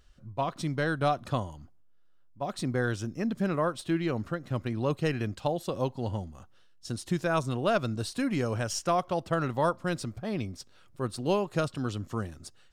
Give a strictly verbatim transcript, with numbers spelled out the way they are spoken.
boxing bear dot com. Boxing Bear is an independent art studio and print company located in Tulsa, Oklahoma. Since two thousand eleven, the studio has stocked alternative art prints and paintings for its loyal customers and friends.